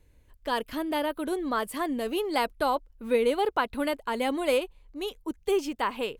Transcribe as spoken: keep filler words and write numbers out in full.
कारखानदाराकडून माझा नवीन लॅपटॉप वेळेवर पाठवण्यात आल्यामुळे मी उत्तेजित आहे.